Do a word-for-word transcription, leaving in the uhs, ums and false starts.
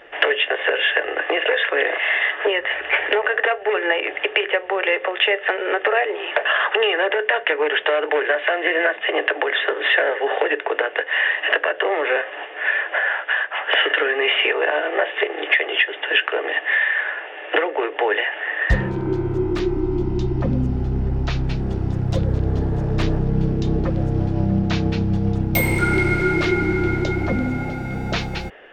Точно, совершенно. Не слышала ее? Нет. Но когда больно, и петь от боли, получается натуральнее? Не, ну это так, я говорю, что от боли. На самом деле на сцене это боль все, все уходит куда-то. Это потом уже с утроенной силой. А на сцене ничего не чувствуешь, кроме другой боли.